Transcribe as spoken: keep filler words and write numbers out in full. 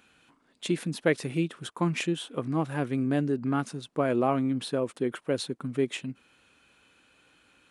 Chief Inspector Heat was conscious of not having mended matters by allowing himself to express a conviction.